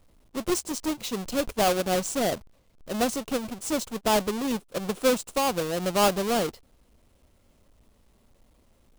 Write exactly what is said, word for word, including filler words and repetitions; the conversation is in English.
With this distinction take thou what I said, and thus it can consist with thy belief of the first Father and of our delight.